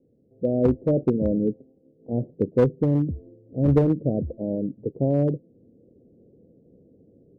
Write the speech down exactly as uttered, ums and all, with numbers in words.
By tapping on it, ask the question and then tap on the card.